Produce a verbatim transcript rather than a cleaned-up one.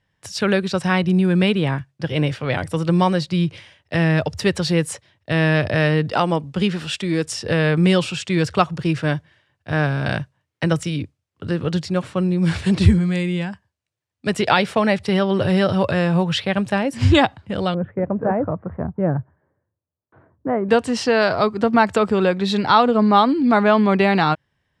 Het zo leuk is dat hij die nieuwe media erin heeft verwerkt. Dat het een man is die uh, op Twitter zit, uh, uh, allemaal brieven verstuurt, uh, mails verstuurt, klachtbrieven. Uh, en dat hij, wat doet hij nog voor nieuwe, nieuwe media? Met die iPhone heeft hij heel, heel uh, hoge schermtijd. Ja, heel lange schermtijd. Grappig, ja. ja. Nee, dat, is, uh, ook, dat maakt het ook heel leuk. Dus een oudere man, maar wel een moderne ouder.